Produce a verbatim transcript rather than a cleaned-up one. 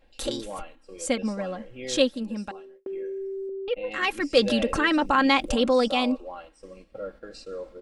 Keith, so said Marilla, here, shaking him by. Right, I forbid you to climb up on that table again. So when you put our cursor over